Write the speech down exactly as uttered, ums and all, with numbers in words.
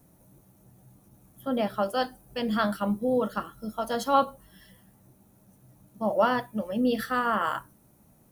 ส่วนใหญ่เขาจะเป็นทางคำพูดค่ะ คือเขาจะชอบบอกว่าหนูไม่มีค่า